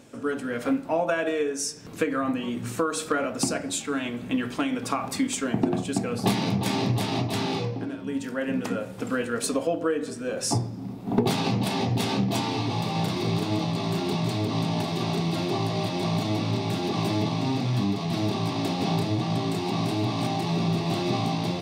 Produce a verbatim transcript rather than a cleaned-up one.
A bridge riff, and all that is, figure on the first fret of the second string, and you're playing the top two strings, and it just goes, and then it leads you right into the, the bridge riff. So the whole bridge is this.